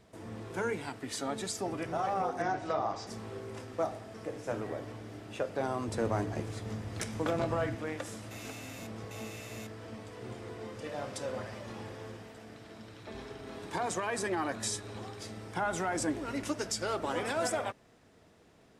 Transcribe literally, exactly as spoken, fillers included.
Very happy, sir. I just thought it might ah, not... at last. Well, get this out of the way. Shut down turbine eight. Pull down number eight, please. Get down turbine eight. Power's rising, Alex. Power's rising. Well, only put the turbine in. How's that?